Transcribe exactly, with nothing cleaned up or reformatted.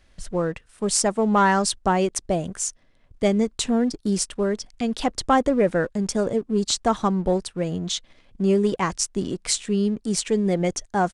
northward for several miles by its banks. Then it turned eastward and kept by the river until it reached the Humboldt Range, nearly at the extreme eastern limit of